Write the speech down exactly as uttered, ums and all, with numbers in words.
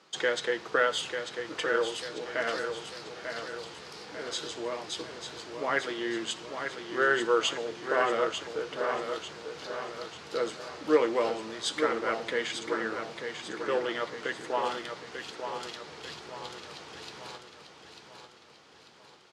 Cascade Crest, Cascade materials will have, have this as well. So this is widely used, widely used, very versatile product that uh, does really well in these kind of applications where you're, you're building up a big fly.